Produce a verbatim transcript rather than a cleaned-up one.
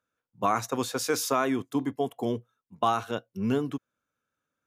Basta você acessar youtube ponto com barra Nando